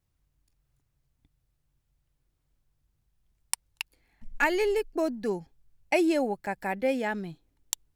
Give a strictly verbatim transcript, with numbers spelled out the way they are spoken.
Alilikpo do eye wòkaka ɖe yame.